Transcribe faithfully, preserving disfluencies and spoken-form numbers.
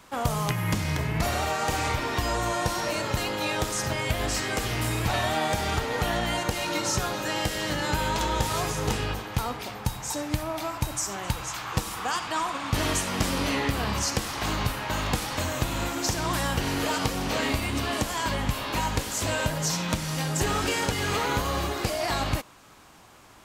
That don't impress me much. So I've got the brains, but I haven't got the touch. Now don't get me wrong, yeah, I think